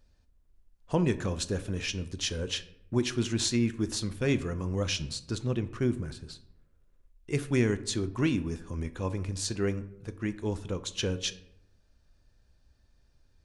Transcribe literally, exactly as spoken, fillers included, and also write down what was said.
Honyakov's definition of the Church, which was received with some favour among Russians, does not improve matters. If we are to agree with Homyakov in considering the Greek Orthodox Church